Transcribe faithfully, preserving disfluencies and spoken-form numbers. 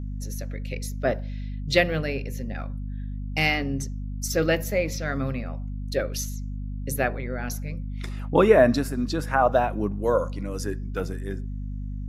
it's a separate case, but generally it's a no. And so let's say ceremonial dose. Is that what you're asking? Well, yeah, and just and just how that would work. You know, is it does it is